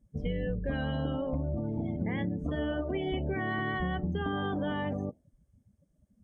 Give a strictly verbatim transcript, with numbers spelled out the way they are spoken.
to go, and so we grabbed all our